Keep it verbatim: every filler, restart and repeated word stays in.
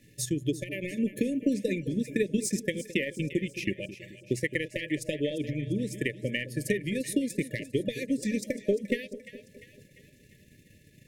do Paraná no campus da indústria do Sistema Fiep em Curitiba. O secretário estadual de Indústria, Comércio e Serviços, Ricardo Barros, destacou que a